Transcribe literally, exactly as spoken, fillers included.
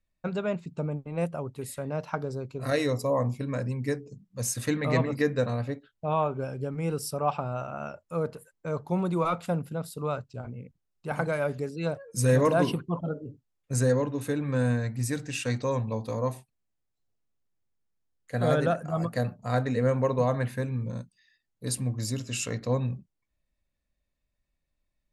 الكلام ده باين في الثمانينات او التسعينات حاجه زي كده. ايوه طبعا فيلم قديم جدا بس فيلم اه جميل بس جدا على فكرة. اه ج- جميل الصراحه. آه، آه، كوميدي واكشن في نفس الوقت يعني. دي حاجه اعجازيه زي ما تلاقيش برضو الفتره دي. زي برضو فيلم آه، جزيرة الشيطان لو تعرفه. كان آه عادل لا ده ما كان عادل إمام برضو عامل فيلم آه، اسمه جزيرة الشيطان.